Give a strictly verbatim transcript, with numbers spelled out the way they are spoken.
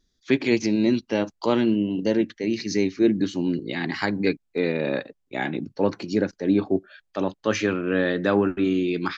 فكرة إن أنت تقارن مدرب تاريخي زي فيرجسون، يعني حقق آه، يعني بطولات كتيرة في تاريخه، تلتاشر دوري